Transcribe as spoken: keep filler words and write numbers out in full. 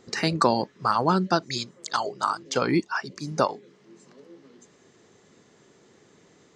聽過馬灣北面牛欄咀喺邊度